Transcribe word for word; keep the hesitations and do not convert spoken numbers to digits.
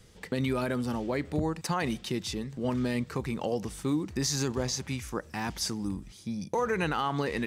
Menu items on a whiteboard, tiny kitchen, one man cooking all the food. This is a recipe for absolute heat. Ordered an omelet in a